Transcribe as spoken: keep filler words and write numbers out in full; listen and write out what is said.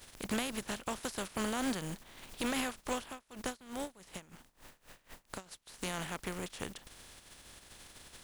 It may be that officer from London. He may have brought half a dozen more with him," gasped the unhappy Richard.